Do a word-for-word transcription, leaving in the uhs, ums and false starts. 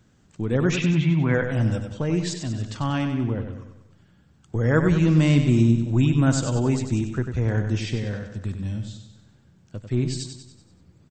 whatever shoes you wear and the place and the time you wear them. Wherever you may be, we must always be prepared to share the good news of peace,